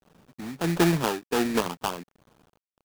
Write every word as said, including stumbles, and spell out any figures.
五分鐘後到麻煩